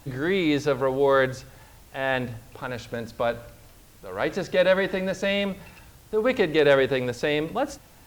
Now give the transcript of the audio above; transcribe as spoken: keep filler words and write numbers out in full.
degrees of rewards and punishments, but the righteous get everything the same, the wicked get everything the same. Let's